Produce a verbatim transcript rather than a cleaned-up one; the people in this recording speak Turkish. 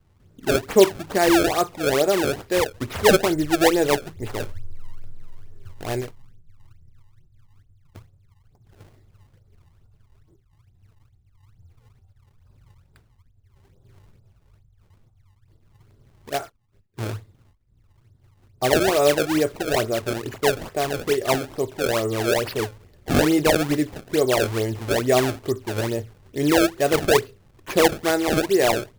Ya çok hikayeni atmıyorlar ama işte istiyorsan birbirlerine rakipmiş yani. Yani ya adamlar arada bir yapıyorlar zaten. üç dört tane şey alıp sokuyorlar böyle ya şey. Maniden girip tutuyor bazı oyuncular. Yanlış tutuyor hani. Ünlü ya da şey. Kurtman vardı ya.